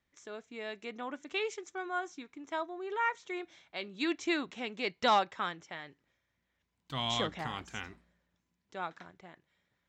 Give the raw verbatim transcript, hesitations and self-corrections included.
So if you get notifications from us, you can tell when we live stream, and you too can get dog content. Dog Chillcast. content. Dog content.